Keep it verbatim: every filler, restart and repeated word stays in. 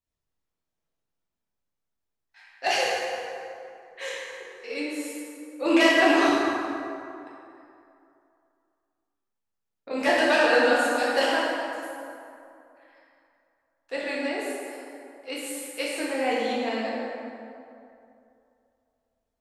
Es un gato, ¿no? Un gato pero de dos patas. Pero no es, es, es una gallina, ¿no?